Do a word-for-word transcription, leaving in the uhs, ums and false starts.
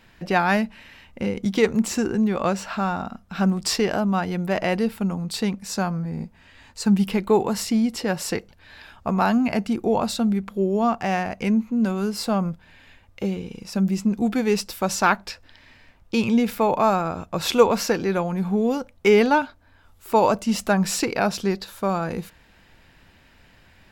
At jeg øh, igennem tiden jo også har, har noteret mig, jamen, hvad er det for nogle ting, som, øh, som vi kan gå og sige til os selv. Og mange af de ord, som vi bruger, er enten noget, som, øh, som vi sådan ubevidst får sagt, egentlig for at, at slå os selv lidt oven i hovedet, eller for at distancere os lidt for...